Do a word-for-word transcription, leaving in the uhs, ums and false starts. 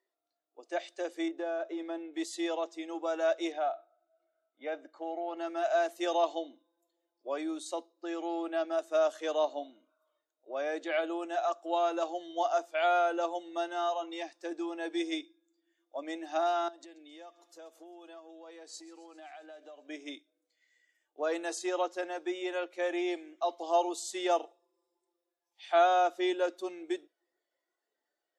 وتحتفي دائما بسيرة نبلائها يذكرون مآثرهم ويسطرون مفاخرهم ويجعلون أقوالهم وأفعالهم منارا يهتدون به ومنهاجا يقتفونه ويسيرون على دربه. وإن سيرة نبينا الكريم أطهر السير حافلة